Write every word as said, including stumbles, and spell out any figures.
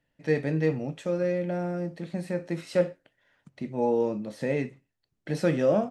depende mucho de la inteligencia artificial. Tipo, no sé, preso yo.